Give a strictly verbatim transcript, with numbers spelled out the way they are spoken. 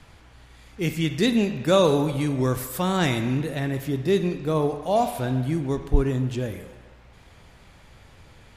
If you didn't go, you were fined, and if you didn't go often, you were put in jail.